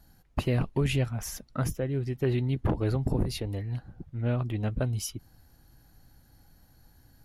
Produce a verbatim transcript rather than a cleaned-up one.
Pierre Augiéras, installé aux États-Unis pour raisons professionnelles, meurt d'une appendicite.